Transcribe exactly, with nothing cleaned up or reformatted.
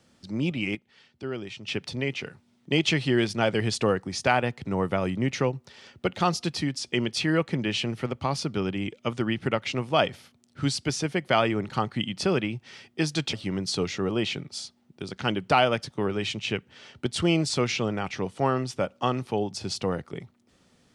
mediate the relationship to nature. Nature here is neither historically static nor value neutral, but constitutes a material condition for the possibility of the reproduction of life, whose specific value and concrete utility is determined by human social relations. There's a kind of dialectical relationship between social and natural forms that unfolds historically.